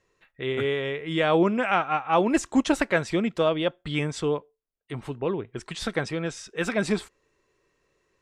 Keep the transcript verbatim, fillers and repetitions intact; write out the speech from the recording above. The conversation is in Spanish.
Eh, y aún, a, a, aún escucho esa canción y todavía pienso en fútbol, güey. Escucho esa canción, es, esa canción es